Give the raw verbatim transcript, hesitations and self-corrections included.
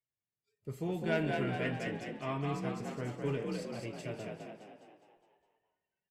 Before guns were invented, armies had to throw bullets at each other.